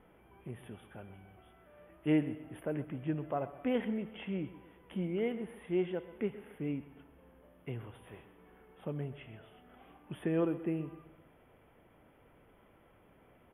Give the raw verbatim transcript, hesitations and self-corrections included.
em seus caminhos. Ele está lhe pedindo para permitir que Ele seja perfeito em você. Somente isso. O Senhor ele tem